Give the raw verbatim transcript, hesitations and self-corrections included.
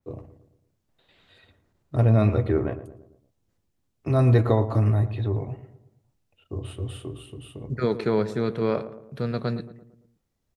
あれなんだけどね。なんでかわかんないけど。そうそうそうそうそう。どう今日は仕事はどんな感じ？